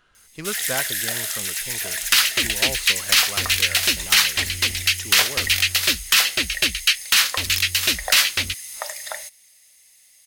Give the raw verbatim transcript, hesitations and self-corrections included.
He looked back again from the tinker, who also had black hair and eyes, to her work.